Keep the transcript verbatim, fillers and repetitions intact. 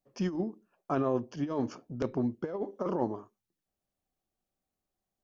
actiu en el triomf de Pompeu a Roma.